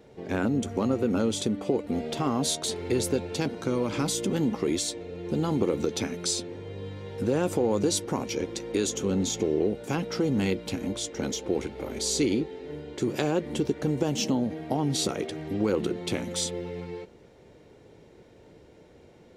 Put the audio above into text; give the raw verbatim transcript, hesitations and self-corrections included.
And one of the most important tasks is that TEPCO has to increase the number of the tanks. Therefore, this project is to install factory-made tanks transported by sea to add to the conventional on-site welded tanks.